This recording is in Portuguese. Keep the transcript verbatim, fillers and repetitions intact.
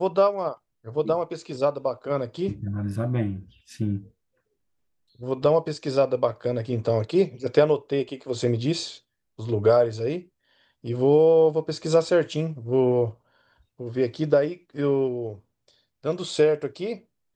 vou dar uma, eu vou dar uma pesquisada bacana Tem aqui. que analisar bem, sim. Vou dar uma pesquisada bacana aqui então aqui. Até anotei aqui que você me disse os lugares aí e vou, vou pesquisar certinho. Vou, vou ver aqui daí eu dando certo aqui.